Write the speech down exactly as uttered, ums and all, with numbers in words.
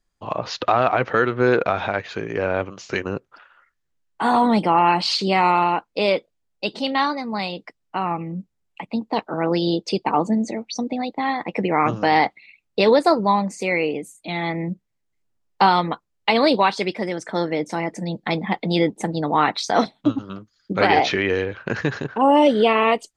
Lost. I I've heard of it. I actually, yeah, I haven't seen it. Oh my gosh, yeah. It it came out in like um I think the early two thousands or something like that. I could be wrong, Hmm. but it was a long series and um I only watched it because it was COVID, so I had something I, had- I needed something to watch. So, Hmm. I get but you. Yeah. oh yeah, it's